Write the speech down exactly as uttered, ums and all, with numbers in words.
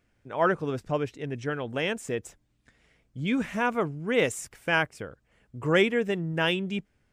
an article that was published in the journal Lancet, you have a risk factor greater than ninety